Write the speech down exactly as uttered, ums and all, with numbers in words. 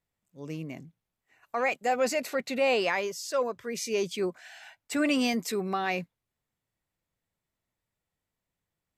Lean in. All right, that was it for today. I so appreciate you tuning in to my